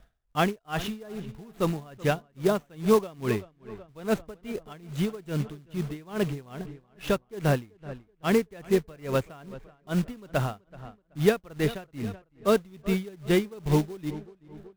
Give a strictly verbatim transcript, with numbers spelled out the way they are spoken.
आणि आशियाई भूसमूहाच्या या संयोगामुळे वनस्पती आणि जीवजंतूंची देवाणघेवाण शक्य झाली आणि त्याचे पर्यवसान अंतिमतः या प्रदेशातील अद्वितीय जैव भौगोलिक